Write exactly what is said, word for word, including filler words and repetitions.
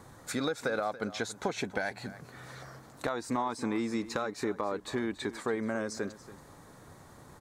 If you lift that up and just push it back, it goes nice and easy. It takes you about two to three minutes. And